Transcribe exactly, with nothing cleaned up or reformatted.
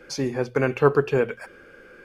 has been interpreted